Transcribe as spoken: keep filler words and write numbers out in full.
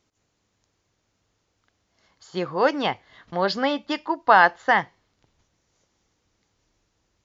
сегодня можно идти купаться